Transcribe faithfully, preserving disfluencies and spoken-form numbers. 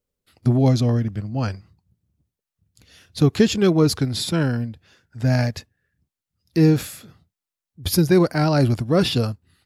the war has already been won. So Kitchener was concerned that if, since they were allies with Russia,